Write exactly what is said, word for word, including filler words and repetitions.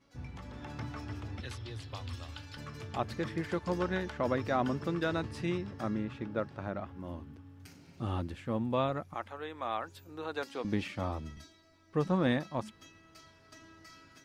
SBS Bangla. আজকের শীর্ষ খবরে সবাইকে আমন্ত্রণ জানাচ্ছি। আমি শিকদার তাহের আহমদ। আজ সোমবার আঠারোই মার্চ দু হাজার চব্বিশ সাল। প্রথমে